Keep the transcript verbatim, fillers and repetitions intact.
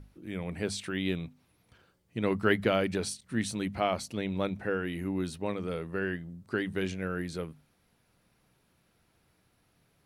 you know, in history. And, you know, a great guy just recently passed named Len Perry, who was one of the very great visionaries of